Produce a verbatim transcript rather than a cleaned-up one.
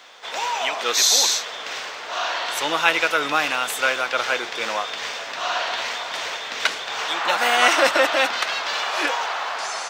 よし、その入り方うまいな。スライダーから入るっていうのは。やべえ